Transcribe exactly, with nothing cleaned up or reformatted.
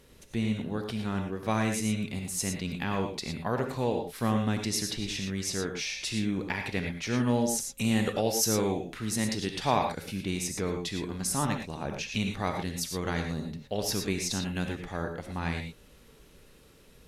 been working on revising and sending out an article from my dissertation research to academic journals, and also presented a talk a few days ago to a Masonic lodge in Providence, Rhode Island, also based on another part of my